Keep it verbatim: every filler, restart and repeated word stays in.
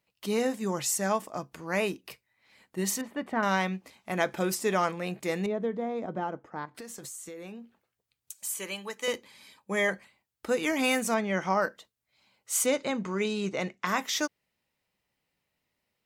Give yourself a break. This is the time, and I posted on LinkedIn the other day about a practice of sitting, sitting with it, where put your hands on your heart. Sit and breathe and actually